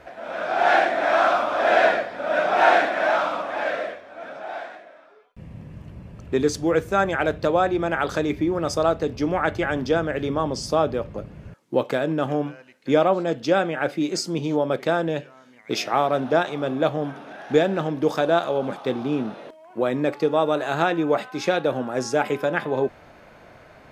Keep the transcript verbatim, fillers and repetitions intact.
للأسبوع الثاني على التوالي منع الخليفيون صلاة الجمعة عن جامع الإمام الصادق، وكأنهم يرون الجامع في اسمه ومكانه إشعارا دائما لهم بأنهم دخلاء ومحتلين، وإن اكتظاظ الأهالي واحتشادهم الزاحف نحوه